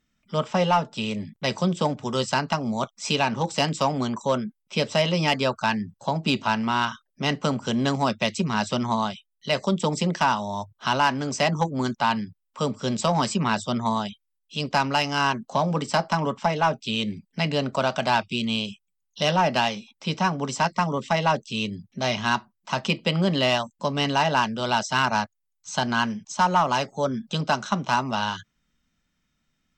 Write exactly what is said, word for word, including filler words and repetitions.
รถไฟลาวจีนได้ขนส่งผู้โดยสารทั้งหมด สี่ล้านหกแสนสองหมื่น คนเทียบใส่ระยะเดียวกันของปีผ่านมาแม้นเพิ่มขึ้นหนึ่งร้อยแปดสิบห้าส่วนร้อยและขนส่งสินค้าออก ห้าล้านหนึ่งแสนหกหมื่น ตันเพิ่มขึ้นสองร้อยสิบห้าส่วนร้อยอิงตามรายงานของบริษัททางรถไฟลาวจีนในเดือนกรกฎาคมปีนี้และรายได้ที่ทางบริษัททางรถไฟลาวจีนได้รับถ้าคิดเป็นเงินแล้วก็แม่นหลายล้านดอลลาร์สหรัฐฉะนั้นชาวลาวหลายคนจึงตั้งคำถามว่า